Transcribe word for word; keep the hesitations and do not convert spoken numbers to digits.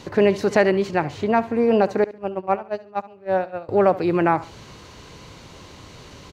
Können zurzeit nicht nach China fliegen. Natürlich, normalerweise machen wir Urlaub immer nach